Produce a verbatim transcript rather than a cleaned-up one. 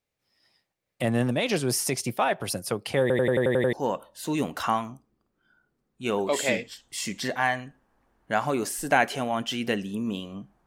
And then the majors was sixty-five percent. So carry 或苏永康，有许许志安，然后有四大天王之一的黎明，